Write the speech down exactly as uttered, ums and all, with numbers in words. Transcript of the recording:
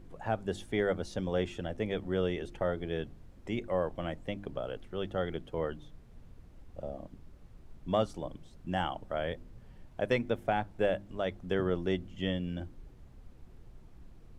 have this fear of assimilation, I think it really is targeted, the, or when I think about it, it's really targeted towards um, Muslims now, right? I think the fact that like their religion